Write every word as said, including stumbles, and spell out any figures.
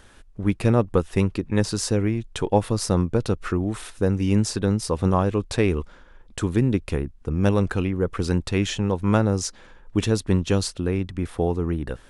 we cannot but think it necessary to offer some better proof than the incidents of an idle tale, to vindicate the melancholy representation of manners which has been just laid before the reader.